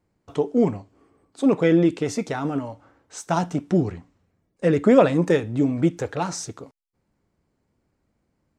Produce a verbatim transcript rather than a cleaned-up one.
uno. Sono quelli che si chiamano stati puri. È l'equivalente di un bit classico.